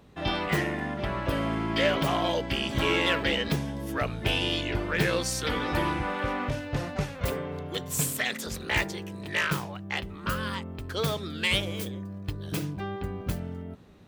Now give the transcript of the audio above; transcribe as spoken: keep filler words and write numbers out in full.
They'll all be hearing from me real soon. With Santa's magic now at my command.